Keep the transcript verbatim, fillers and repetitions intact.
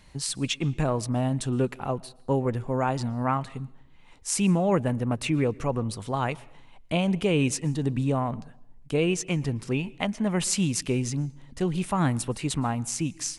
which impels man to look out over the horizon around him, see more than the material problems of life, and gaze into the beyond, gaze intently and never cease gazing till he finds what his mind seeks.